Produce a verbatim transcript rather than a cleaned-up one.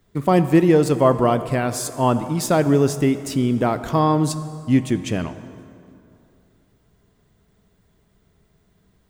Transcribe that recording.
You can find videos of our broadcasts on the eastside real estate team dot com's YouTube channel.